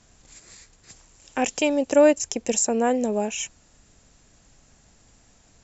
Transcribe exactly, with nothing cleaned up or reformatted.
артемий троицкий персонально ваш